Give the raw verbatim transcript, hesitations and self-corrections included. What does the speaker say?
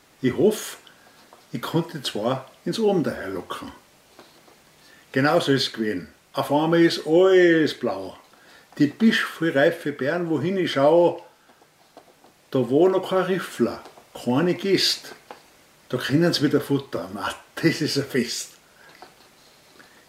Ich hoffe, ich konnte die zwei ins Abenteuer locken. Genauso ist es gewesen. Auf einmal ist alles blau. Die bischvollreife Beeren, wohin ich schaue, da war noch kein Riffler, keine Gäste. Da können sie wieder futtern. Das ist ein Fest.